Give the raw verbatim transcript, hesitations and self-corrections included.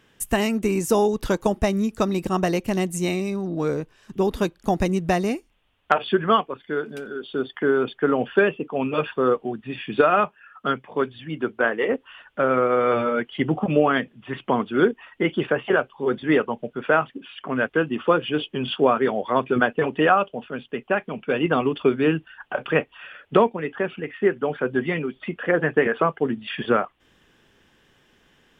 distingue des autres compagnies comme les Grands Ballets canadiens ou euh, d'autres compagnies de ballets? Absolument, parce que euh, ce, ce que ce que l'on fait, c'est qu'on offre euh, aux diffuseurs un produit de ballet euh, qui est beaucoup moins dispendieux et qui est facile à produire. Donc, on peut faire ce qu'on appelle des fois juste une soirée. On rentre le matin au théâtre, on fait un spectacle et on peut aller dans l'autre ville après. Donc, on est très flexible. Donc, ça devient un outil très intéressant pour les diffuseurs.